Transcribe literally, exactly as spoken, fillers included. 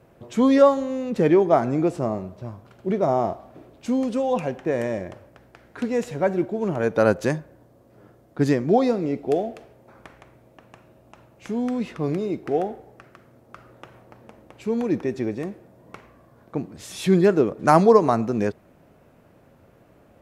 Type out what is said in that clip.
주형 재료가 아닌 것은, 자, 우리가 주조할 때 크게 세 가지를 구분하라 했지? 그지? 모형이 있고, 주형이 있고, 주물이 있댔지, 그지? 그럼 쉬운 예를 들어, 나무로 만든 내